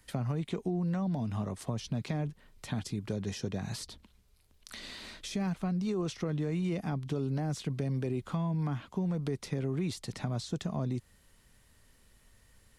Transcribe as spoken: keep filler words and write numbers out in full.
کشورهایی که او نام آنها را فاش نکرد ترتیب داده شده است. شهروندی استرالیایی عبدالنصر بمبریکا محکوم به تروریست توسط عالی